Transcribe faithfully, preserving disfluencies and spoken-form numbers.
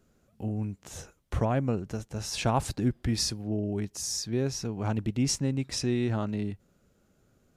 Und Primal, das, das schafft etwas, wo jetzt, wie so, habe ich bei Disney nicht gesehen, habe ich